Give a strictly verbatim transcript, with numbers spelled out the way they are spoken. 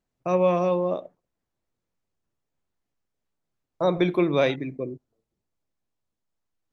हवा हवा। हाँ बिल्कुल भाई बिल्कुल।